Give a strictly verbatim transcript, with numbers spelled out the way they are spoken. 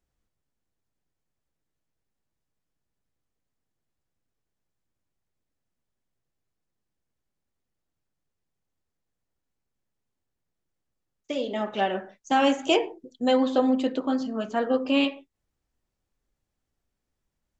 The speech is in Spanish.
Sí, no, claro. ¿Sabes qué? Me gustó mucho tu consejo. Es algo que